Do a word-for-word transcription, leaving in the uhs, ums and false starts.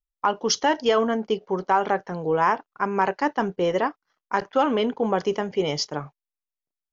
Al costat hi ha un antic portal rectangular emmarcat en pedra, actualment convertit en finestra.